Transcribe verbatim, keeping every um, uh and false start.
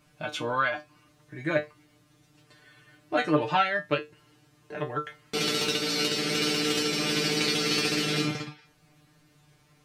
that's where we're at. Pretty good. I like a little higher, but that'll work.